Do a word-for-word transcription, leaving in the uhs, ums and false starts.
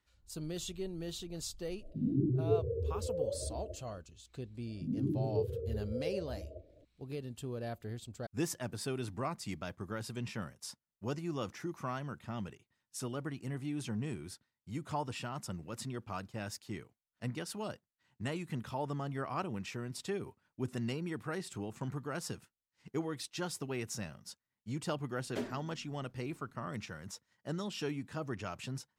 some Michigan, Michigan State. Uh, possible assault charges could be involved in a melee. We'll get into it after. Here's some traffic. This episode is brought to you by Progressive Insurance. Whether you love true crime or comedy, celebrity interviews or news, you call the shots on what's in your podcast queue. And guess what? Now you can call them on your auto insurance too with the Name Your Price tool from Progressive. It works just the way it sounds. You tell Progressive how much you want to pay for car insurance, and they'll show you coverage options